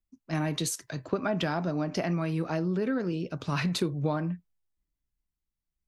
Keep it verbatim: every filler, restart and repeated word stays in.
and I just, I quit my job. I went to N Y U. I literally applied to one